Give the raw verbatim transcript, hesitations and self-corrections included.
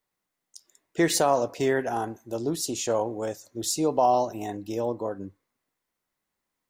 Pearsall appeared on "The Lucy Show" with Lucille Ball and Gale Gordon.